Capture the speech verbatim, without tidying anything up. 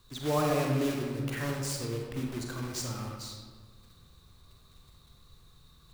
is why I am leading the Council of People's Commissars.